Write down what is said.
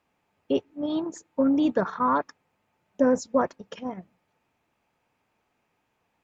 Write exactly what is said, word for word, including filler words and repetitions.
It means only the heart does what it can.